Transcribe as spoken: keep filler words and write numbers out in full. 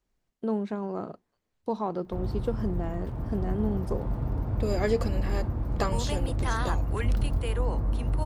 弄上了不好的东西，就很难很难弄走。对，而且可能他当事人都不知道。